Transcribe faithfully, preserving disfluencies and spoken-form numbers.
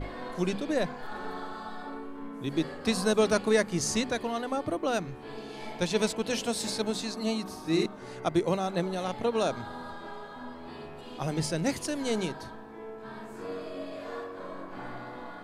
Kvůli tobě. Kdyby ty jsi nebyl takový, jaký jsi, tak ona nemá problém. Takže ve skutečnosti se musí změnit ty, aby ona neměla problém. Ale my se nechceme měnit.